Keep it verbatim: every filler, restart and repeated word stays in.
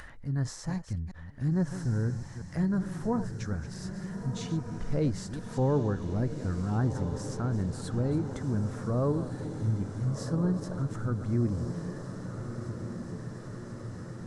in a second, and a third, and a fourth dress, and she paced forward like the rising sun and swayed to and fro in the insolence of her beauty.